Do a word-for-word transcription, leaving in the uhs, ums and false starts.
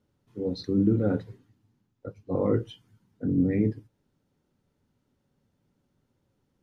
He was a lunatic at large and made